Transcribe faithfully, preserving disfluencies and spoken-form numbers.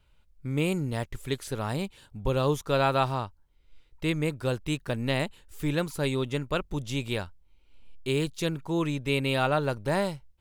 में नैट्टफ़्लिक्स राहें ब्राउज़ करा दा हा ते में गलती कन्नै फिल्म संयोजन पर पुज्जी गेआ। एह् झनकोरी देने आह्‌ला लगदा ऐ।